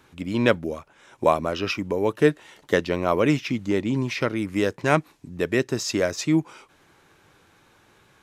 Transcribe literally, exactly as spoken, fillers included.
گیری نەبووە و ئاماژەشی بەوە کرد کە جەنگاوەرێکی دێرینی شەڕی ڤیەتنام دەبێتە سیاسی و